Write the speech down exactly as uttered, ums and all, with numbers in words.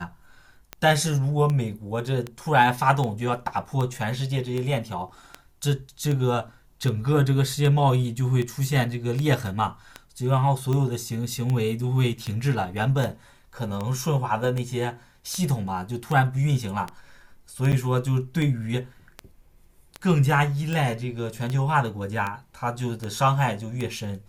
但是如果美国这突然发动，就要打破全世界这些链条，这这个整个这个世界贸易就会出现这个裂痕嘛，就然后所有的行行为都会停滞了，原本可能顺滑的那些系统吧，就突然不运行了。所以说，就对于更加依赖这个全球化的国家，它就的伤害就越深。